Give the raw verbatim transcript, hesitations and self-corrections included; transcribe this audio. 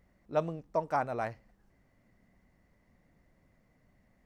แล้วมึงต้องการอะไร